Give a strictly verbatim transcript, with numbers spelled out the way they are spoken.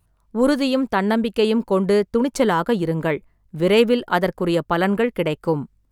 உறுதியும் தன்னம்பிக்கையும் கொண்டு துணிச்சலாக இருங்கள், விரைவில் அதற்குரிய பலன்கள் கிடைக்கும்.